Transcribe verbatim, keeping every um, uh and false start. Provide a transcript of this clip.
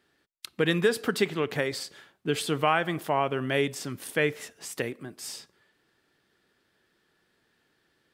But in this particular case, the surviving father made some faith statements.